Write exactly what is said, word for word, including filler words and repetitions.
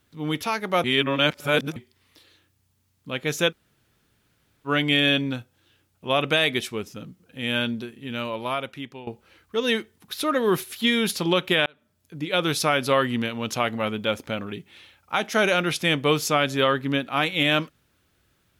when we talk about, you don't have to, like I said, bring in a lot of baggage with them. And, you know, a lot of people really sort of refuse to look at the other side's argument when talking about the death penalty. I try to understand both sides of the argument. I am